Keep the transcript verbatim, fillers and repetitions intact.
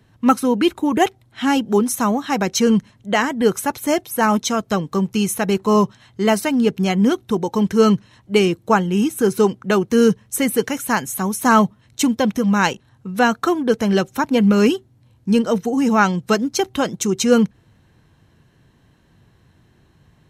Mặc dù biết khu đất hai bốn sáu Hai Bà Trưng đã được sắp xếp giao cho Tổng công ty Sabeco là doanh nghiệp nhà nước thuộc Bộ Công Thương để quản lý, sử dụng, đầu tư, xây dựng khách sạn sáu sao, trung tâm thương mại và không được thành lập pháp nhân mới, nhưng ông Vũ Huy Hoàng vẫn chấp thuận chủ trương